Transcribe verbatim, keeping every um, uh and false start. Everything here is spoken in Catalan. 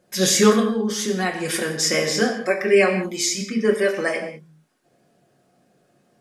L'administració revolucionària francesa va crear el municipi de Verlaine.